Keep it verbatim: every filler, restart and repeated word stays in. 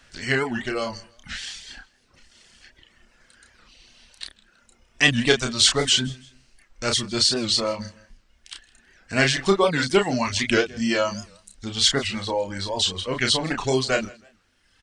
Here we could, um, and you get the description. That's what this is. Um, and as you click on these different ones, you get the um, the description of all these also. Okay, so I'm going to close that